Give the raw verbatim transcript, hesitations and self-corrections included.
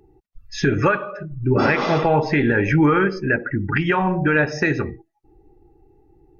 Ce vote doit récompenser la joueuse la plus brillante de la saison.